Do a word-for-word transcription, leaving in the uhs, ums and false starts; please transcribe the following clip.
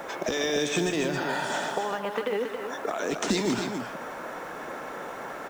Eh, tjugonio. Och vad heter du? Kim.